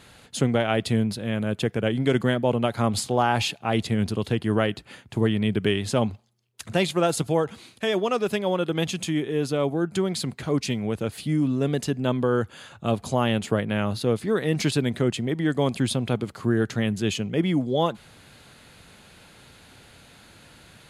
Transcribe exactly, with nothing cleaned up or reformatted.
swing by iTunes and uh, check that out. You can go to grantbaldwin.com slash iTunes. It'll take you right to where you need to be. So thanks for that support. Hey, one other thing I wanted to mention to you is uh, we're doing some coaching with a few limited number of clients right now. So if you're interested in coaching, maybe you're going through some type of career transition, maybe you want